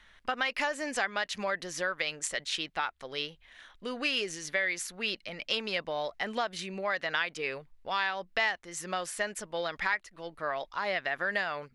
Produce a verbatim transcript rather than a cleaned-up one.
"But my cousins are much more deserving," said she thoughtfully. "Louise is very sweet and amiable and loves you more than I do, while Beth is the most sensible and practical girl I have ever known."